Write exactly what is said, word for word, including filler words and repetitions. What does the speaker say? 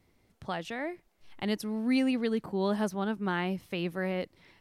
pleasure. And it's really, really cool. It has one of my favorite